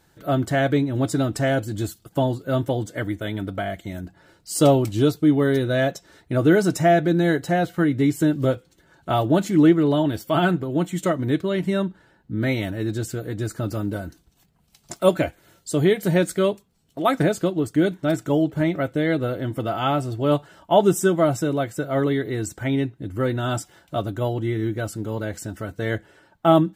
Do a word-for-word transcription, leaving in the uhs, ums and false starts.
untabbing, and once it untabs, it just folds, unfolds everything in the back end. So just be wary of that. You know, there is a tab in there. It tabs pretty decent, but uh, once you leave it alone, it's fine. But once you start manipulating him, man, it just it just comes undone. Okay, so here's the head sculpt. I like the head sculpt. Looks good. Nice gold paint right there, the and for the eyes as well. All the silver, I said, like I said earlier, is painted. It's very nice. Uh, the gold, you, you got some gold accents right there. Um,